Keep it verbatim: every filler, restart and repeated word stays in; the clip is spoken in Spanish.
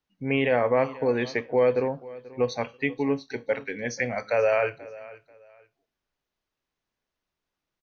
Mira abajo de ese cuadro los artículos que pertenecen a cada álbum.